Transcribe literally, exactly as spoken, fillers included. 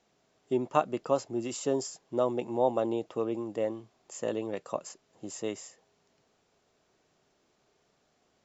in part because musicians now make more money touring than selling records he says